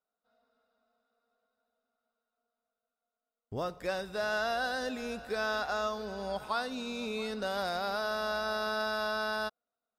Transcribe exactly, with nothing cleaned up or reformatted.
وكذلك أوحينا